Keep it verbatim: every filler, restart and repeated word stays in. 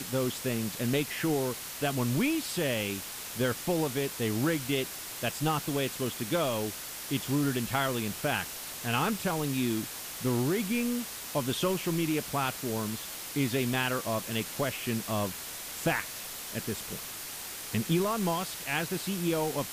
those things and make sure that when we say they're full of it, they rigged it, that's not the way it's supposed to go, it's rooted entirely in fact. And I'm telling you, the rigging of the social media platforms is a matter of and a question of fact at this point. And Elon Musk, as the C E O of